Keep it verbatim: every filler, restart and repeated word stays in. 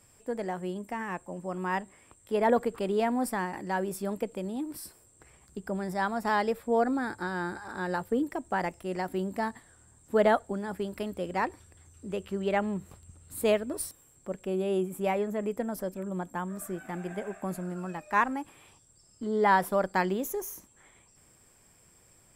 de la finca a conformar qué era lo que queríamos, a la visión que teníamos, y comenzamos a darle forma a, a la finca para que la finca fuera una finca integral, de que hubieran cerdos, porque si hay un cerdito nosotros lo matamos y también consumimos la carne, las hortalizas,